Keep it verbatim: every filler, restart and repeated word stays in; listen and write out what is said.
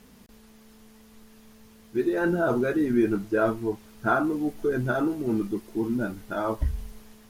Biriya ntabwo ari ibintu bya vuba, nta n'ubukwe, nta n'umuntu dukundana, ntawe.